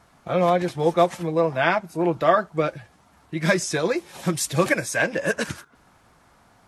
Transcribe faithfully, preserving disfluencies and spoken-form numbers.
I don't know, I just woke up from a little nap. It's a little dark, but you guys silly? I'm still gonna send it.